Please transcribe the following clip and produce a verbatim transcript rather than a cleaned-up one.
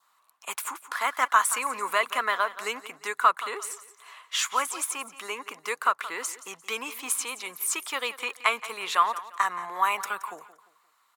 Êtes-vous prête à passer aux nouvelles caméras Blink deux K plus? Choisissez Blink deux K plus et bénéficiez d'une sécurité intelligente à moindre coût.